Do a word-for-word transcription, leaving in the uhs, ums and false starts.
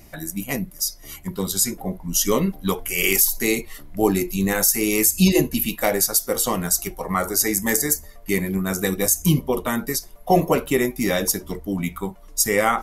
vigentes. Entonces, en conclusión, lo que este boletín hace es identificar esas personas que por más de seis meses tienen unas deudas importantes con cualquier entidad del sector público, sea